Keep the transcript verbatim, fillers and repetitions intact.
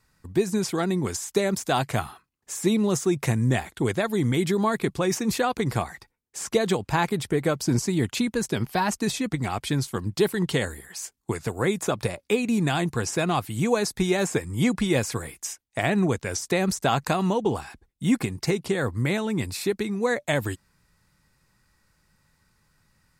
business running with Stamps dot com. Seamlessly connect with every major marketplace and shopping cart. Schedule package pickups and see your cheapest and fastest shipping options from different carriers. With rates up to eighty-nine percent off U S P S and U P S rates. And with the Stamps dot com mobile app, you can take care of mailing and shipping wherever.